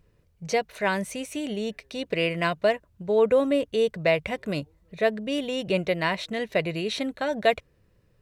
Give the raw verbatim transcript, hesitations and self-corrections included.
जब फ़्रांसीसी लीग की प्रेरणा पर बोर्डो में एक बैठक में रग्बी लीग इंटरनैशनल फ़ेडरेशन का गठ